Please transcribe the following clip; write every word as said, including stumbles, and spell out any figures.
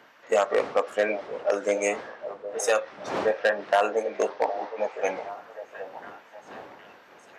यहाँ पे आपका फ्रेंड डाल देंगे। जैसे आप फ्रेंड डाल देंगे तो उसको फ्रेंड